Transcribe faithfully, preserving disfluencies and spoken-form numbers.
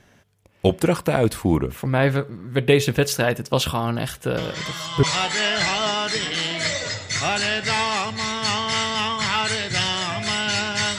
opdrachten uitvoeren. Voor mij werd deze wedstrijd, het was gewoon echt... Uh,